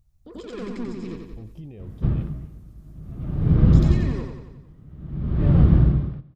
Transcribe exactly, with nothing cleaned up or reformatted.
起きね起きね。